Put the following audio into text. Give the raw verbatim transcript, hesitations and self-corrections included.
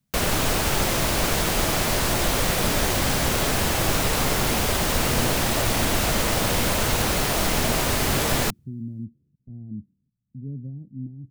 Um, will that match